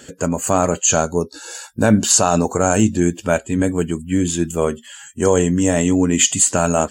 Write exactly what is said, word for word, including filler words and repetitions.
a fáradtságot, nem szánok rá időt, mert én meg vagyok győződve, hogy jaj, milyen jól és tisztán lát